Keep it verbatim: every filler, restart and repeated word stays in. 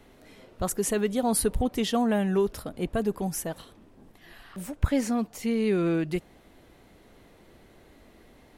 Parce que ça veut dire en se protégeant l'un l'autre et pas de concert. Vous présentez euh, des